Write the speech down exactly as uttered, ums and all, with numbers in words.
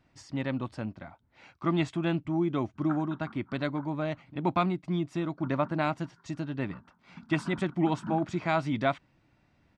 směrem do centra. Kromě studentů jdou v průvodu taky pedagogové nebo pamětníci roku devatenáct set třicet devět. Těsně před půl osmou přichází dav